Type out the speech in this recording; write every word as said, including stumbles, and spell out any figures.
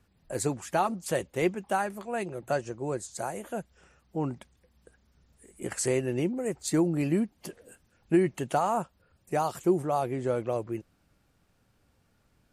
Eine Substanz hat, hebt einfach länger. Das ist ein gutes Zeichen. Und ich sehe immer jetzt junge Leute, Leute da. Die achte Auflage ist ja, glaube ich,